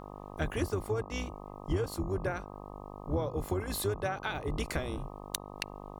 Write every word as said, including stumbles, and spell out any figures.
Akristofo di Yesu wuda wo oforisuo da a edikan.